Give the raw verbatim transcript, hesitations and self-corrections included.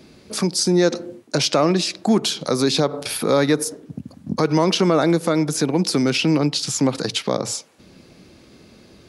Funktioniert erstaunlich gut. Also ich habe äh, jetzt heute Morgen schon mal angefangen, ein bisschen rumzumischen und das macht echt Spaß.